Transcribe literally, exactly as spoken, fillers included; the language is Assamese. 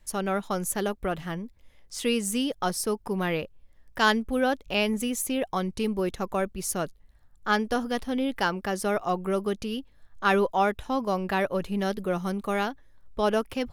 চনৰ সঞ্চালক প্ৰধান শ্ৰী জি অশোক কুমাৰে কানপুৰত এন জি চিৰ অন্তিম বৈঠকৰ পিছত আন্তঃগাঁথনিৰ কাম কাজৰ অগ্ৰগতি আৰু অৰ্থ গংগাৰ অধীনত গ্ৰহণ কৰা পদক্ষেপসমূহৰ